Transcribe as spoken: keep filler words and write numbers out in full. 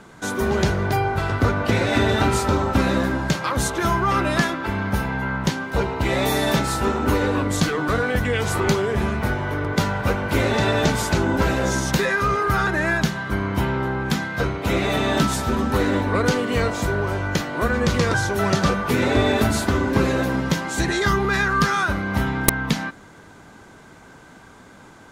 Against the wind, against the wind, I'm still running. Against the wind, I'm still running against the wind. Against the wind, still running. Against the wind, running against the wind, running against the wind. Against the wind, see the young man run.